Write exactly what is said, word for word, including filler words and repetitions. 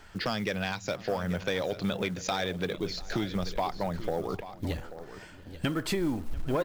try and get an asset for him if they ultimately decided that it was Kuzma's spot going forward. Yeah. Number two, what